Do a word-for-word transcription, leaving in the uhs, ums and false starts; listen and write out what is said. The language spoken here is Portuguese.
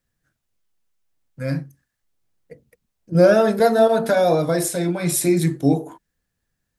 né? Não, ainda não, tá? Ela vai sair umas seis e pouco.